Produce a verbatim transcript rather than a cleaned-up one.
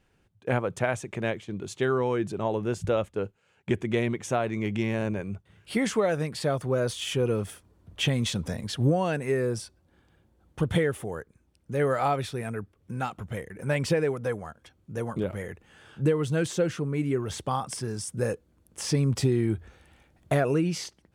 have a tacit connection to steroids and all of this stuff to get the game exciting again. And here's where I think Southwest should have changed some things. One is prepare for it. They were obviously under not prepared, and they can say they were. They weren't. They weren't yeah. prepared. There was no social media responses that seemed to at least